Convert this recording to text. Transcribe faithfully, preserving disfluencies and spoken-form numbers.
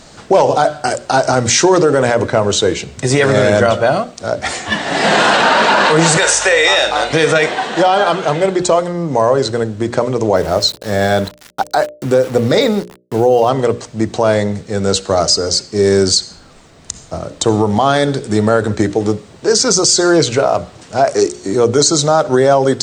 Well, I, I, I'm sure they're going to have a conversation. Is he ever going to drop out? Uh, or he's just going to stay in? He's like, yeah, I'm, I'm going to be talking tomorrow. He's going to be coming to the White House. And I, the, the main role I'm going to be playing in this process is uh, to remind the American people that this is a serious job. I, you know, this is not reality